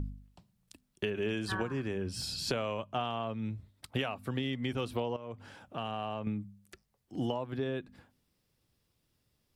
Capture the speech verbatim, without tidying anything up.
It is what it is. So, um, yeah, for me, Mythos Volo, um, loved it.